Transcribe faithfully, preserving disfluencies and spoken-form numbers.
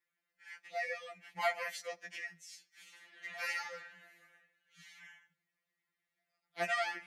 Play on, my wife's got the kids. Play on. And I